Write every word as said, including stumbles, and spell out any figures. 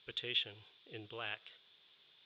Invitation in black.